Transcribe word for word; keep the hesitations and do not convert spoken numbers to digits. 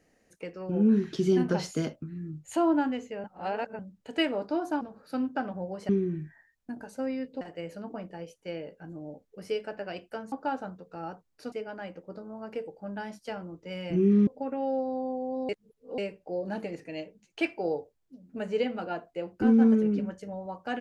ですけど、うん、毅然として、うん、そうなんですよ。あ、だから例えばお父さんのその他の保護者、うん、なんかそういうところでその子に対してあの教え方が一貫、お母さんとかそれがないと子供が結構混乱しちゃうので、うん、ところでこうなんていうんですかね、結構、まあ、ジレンマがあって、お母さんたちの気持ちも分かる